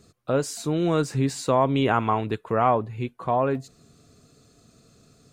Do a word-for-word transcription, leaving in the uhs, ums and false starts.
As soon as he saw me among the crowd, he called